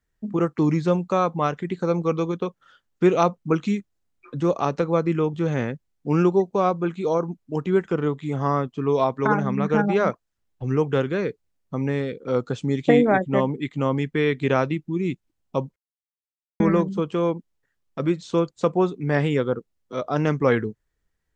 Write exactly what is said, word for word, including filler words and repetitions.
पूरा टूरिज्म का आप मार्केट ही खत्म कर दोगे तो फिर आप बल्कि जो आतंकवादी लोग जो हैं उन लोगों को आप बल्कि और मोटिवेट कर रहे हो कि हाँ चलो आप लोगों हाँ ने हमला कर हाँ। दिया, हम लोग डर गए, हमने अ, कश्मीर की सही बात है। इकोनॉमी इकोनॉमी पे गिरा दी पूरी। अब वो लोग हम्म। सोचो, अभी सोच सपोज मैं ही अगर अनएम्प्लॉयड हूँ,